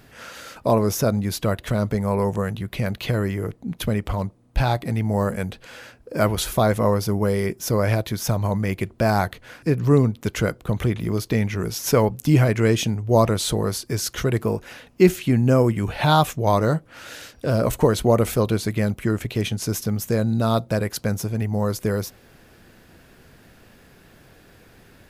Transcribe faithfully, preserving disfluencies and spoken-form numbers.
all of a sudden you start cramping all over and you can't carry your twenty pound pack anymore. And I was five hours away, so I had to somehow make it back. It ruined the trip completely. It was dangerous. So dehydration, water source is critical. If you know you have water, uh, of course, water filters, again, purification systems, they're not that expensive anymore as there's